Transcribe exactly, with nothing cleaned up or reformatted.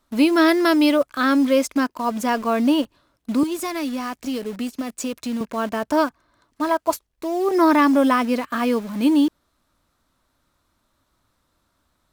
विमानमा मेरो आर्मरेस्टमा कब्जा गर्ने दुईजना यात्रीहरू बिचमा चेप्टिनु पर्दा त मलाई कस्तो नराम्रो लागेर आयो भने नि।